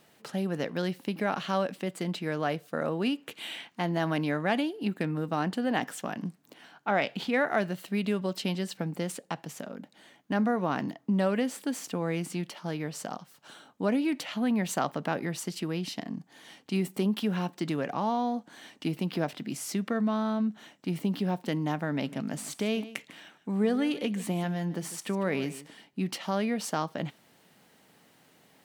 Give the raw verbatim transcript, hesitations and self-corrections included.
Play with it. Really figure out how it fits into your life for a week. And then when you're ready, you can move on to the next one. All right, here are the three doable changes from this episode. Number one, notice the stories you tell yourself. What are you telling yourself about your situation? Do you think you have to do it all? Do you think you have to be super mom? Do you think you have to never make a mistake? Really examine the stories you tell yourself and